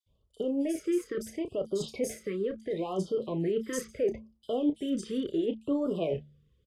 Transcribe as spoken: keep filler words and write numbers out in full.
इनमें से सबसे प्रतिष्ठित संयुक्त राज्य अमेरिका स्थित एल पी जी ए टूर है।